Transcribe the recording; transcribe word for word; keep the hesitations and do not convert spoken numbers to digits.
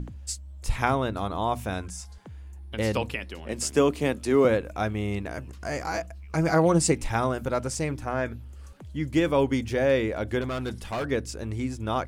talent on offense. And, and still can't do anything. And still can't do it. I mean, I I, I, I want to say talent, but at the same time, you give O B J a good amount of targets, and he's not